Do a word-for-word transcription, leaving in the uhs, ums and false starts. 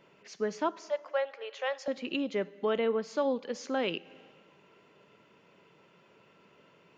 were subsequently transferred to Egypt, where they were sold as slaves.